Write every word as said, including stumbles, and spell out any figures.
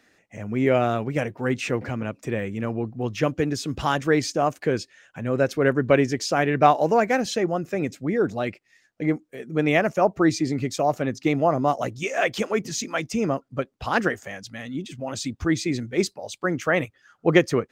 And we uh we got a great show coming up today. You know, we'll we'll jump into some Padres stuff because I know that's what everybody's excited about. Although I got to say one thing, it's weird. Like, like when the N F L preseason kicks off and it's game one, I'm not like, yeah, I can't wait to see my team. But Padre fans, man, you just want to see preseason baseball, spring training. We'll get to it.